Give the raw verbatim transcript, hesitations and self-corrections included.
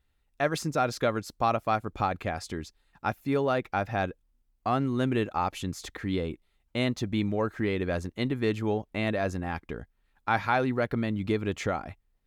Ever since I discovered Spotify for podcasters, I feel like I've had unlimited options to create and to be more creative as an individual and as an actor. I highly recommend you give it a try.